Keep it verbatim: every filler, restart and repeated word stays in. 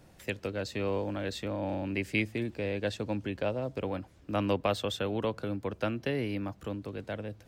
Cierto que ha sido una agresión difícil, que, que ha sido complicada, pero bueno, dando pasos seguros, que es lo importante, y más pronto que tarde.